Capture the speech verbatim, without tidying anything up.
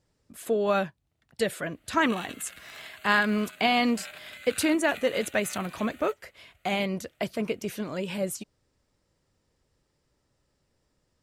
four different timelines. Um, and it turns out that it's based on a comic book, and I think it definitely has